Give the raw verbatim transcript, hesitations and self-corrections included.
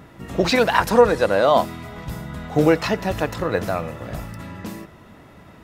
곡식을 막 털어내잖아요. 공을 탈탈탈 털어낸다는 거예요.